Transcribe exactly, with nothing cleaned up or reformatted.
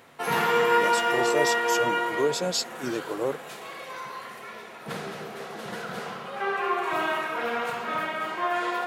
Las hojas son gruesas y de color